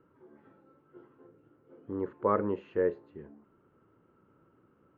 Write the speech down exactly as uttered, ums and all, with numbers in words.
Не в парне счастье.